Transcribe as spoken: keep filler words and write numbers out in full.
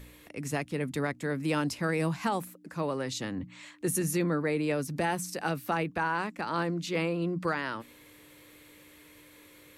executive director of the Ontario Health Coalition. This is Zoomer Radio's Best of Fight Back. I'm Jane Brown.